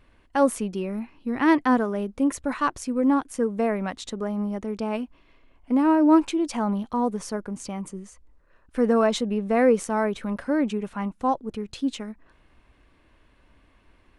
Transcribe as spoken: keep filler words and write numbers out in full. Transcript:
Elsie dear, your Aunt Adelaide thinks perhaps you were not so very much to blame the other day, and now I want you to tell me all the circumstances. For though I should be very sorry to encourage you to find fault with your teacher,